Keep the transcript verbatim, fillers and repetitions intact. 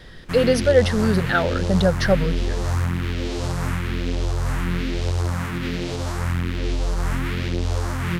It is better to lose an hour than to have trouble here.